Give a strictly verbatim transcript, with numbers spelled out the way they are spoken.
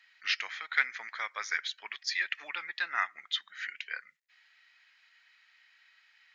Stoffe können vom Körper selbst produziert oder mit der Nahrung zugeführt werden.